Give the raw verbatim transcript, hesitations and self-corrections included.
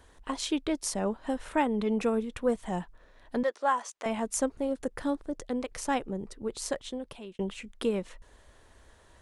As she did so, her friend enjoyed it with her, and at last they had something of the comfort and excitement which such an occasion should give.